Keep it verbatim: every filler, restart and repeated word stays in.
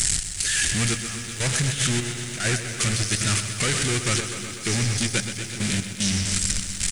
Nur das Rockenstuhl Geist konnte sich nach erfolgloser Revolution dieser Entwicklung entziehen.